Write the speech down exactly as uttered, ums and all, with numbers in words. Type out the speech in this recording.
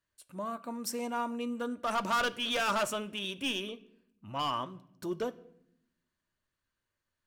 अस्माकं सेनां निन्दन्तः भारतीयाः सन्ति इति मां तुदत्।